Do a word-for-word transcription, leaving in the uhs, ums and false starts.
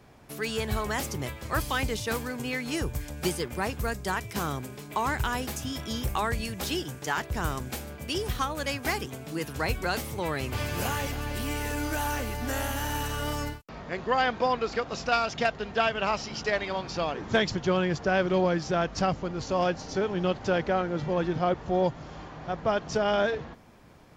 Free in-home estimate or find a showroom near you. Visit right rug dot com, R I T E R U G dot com. Be holiday ready with Right Rug Flooring. Right here, right now. And Graham Bond has got the Stars captain David Hussey standing alongside him. Thanks for joining us, David. Always uh, tough when the side's certainly not uh, going as well as you'd hope for. Uh, but... Uh,